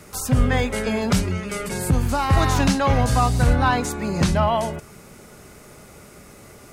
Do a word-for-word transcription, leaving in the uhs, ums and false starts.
To make ends meet, survive. What you know about the lights being off?